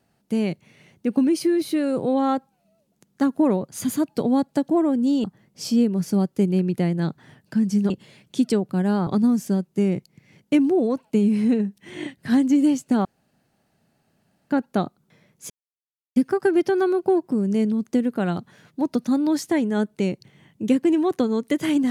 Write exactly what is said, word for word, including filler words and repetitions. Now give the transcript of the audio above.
で、でゴミ収集終わった頃、ささっと終わった頃に シーエー も座ってねみたいな感じの機長からアナウンスあって、えもうっていう感じでした。かったせっかくベトナム航空ね乗ってるから、もっと堪能したいなって、逆にもっと乗ってたいな